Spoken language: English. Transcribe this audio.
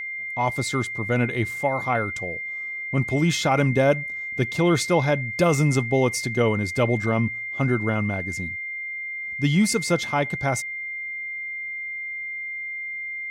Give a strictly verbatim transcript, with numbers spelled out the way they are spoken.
Officers prevented a far higher toll. When police shot him dead, the killer still had dozens of bullets to go in his double-drum hundred-round magazine. The use of such high-capacity